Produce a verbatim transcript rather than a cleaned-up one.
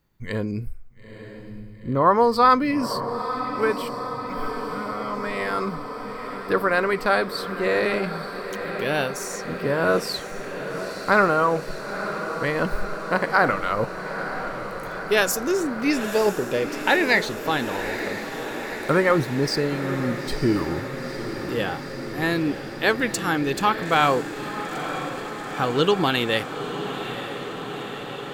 in normal zombies, which, oh man, different enemy types, yay. I guess. I guess. I don't know, man. I, I don't know. Yeah, so this is, these developer tapes, I didn't actually find all of them. I think I was missing two. Yeah, and every time they talk about how little money they